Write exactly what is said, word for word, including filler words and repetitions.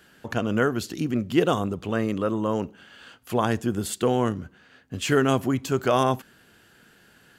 kind of nervous to even get on the plane, let alone fly through the storm. And sure enough, we took off.